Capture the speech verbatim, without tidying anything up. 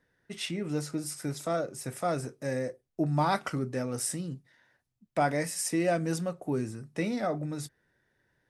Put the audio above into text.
objetivos, as coisas que você fa você faz, é, o macro dela, assim, parece ser a mesma coisa. Tem algumas.